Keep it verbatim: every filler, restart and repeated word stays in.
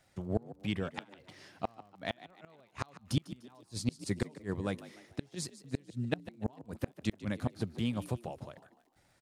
world beater at it. Um, and I don't know like how deep the analysis needs to go here, but like there's just there's nothing wrong with that dude when it comes to being a football player.